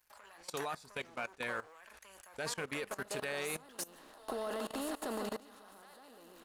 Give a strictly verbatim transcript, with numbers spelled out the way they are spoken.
So lots to think about there. That's going to be it for today.